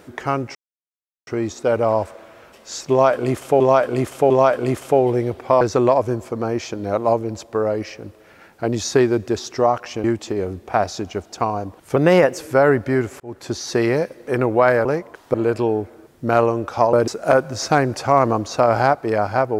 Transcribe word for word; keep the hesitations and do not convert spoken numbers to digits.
countries that are slightly, slightly, slightly falling apart. There's a lot of information there, a lot of inspiration. And you see the destruction, beauty of the passage of time. For me, it's very beautiful to see it in a way, but a little melancholy. At the same time, I'm so happy I have all